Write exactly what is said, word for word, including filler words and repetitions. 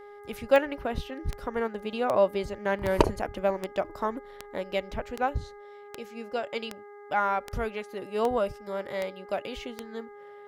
If you've got any questions, comment on the video or visit ninety-nine cents app development dot com and get in touch with us. If you've got any uh, projects that you're working on and you've got issues in them,